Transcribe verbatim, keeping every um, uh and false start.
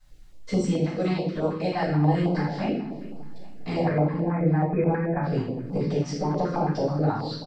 Se siente, por ejemplo, el aroma del café, el aroma de la tierra del café, del que exporta para todos lados.